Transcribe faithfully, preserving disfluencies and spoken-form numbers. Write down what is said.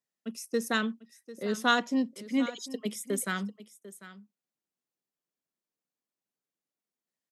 istesem, eee, saatin tipini değiştirmek istesem